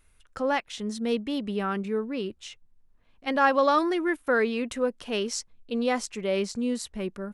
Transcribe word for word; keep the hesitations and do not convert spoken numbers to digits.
Collections may be beyond your reach, and I will only refer you to a case in yesterday's newspaper.